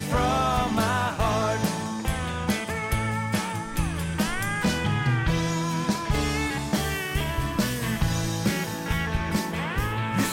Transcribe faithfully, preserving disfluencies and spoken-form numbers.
from my heart.